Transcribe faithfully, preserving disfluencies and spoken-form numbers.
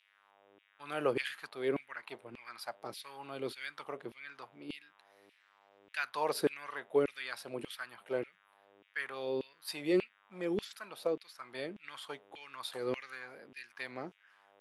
Uno de los viajes que tuvieron por aquí, pues, ¿no? O sea, pasó uno de los eventos, creo que fue en el dos mil catorce, no recuerdo, ya hace muchos años, claro. Pero si bien me gustan los autos también, no soy conocedor de- del tema.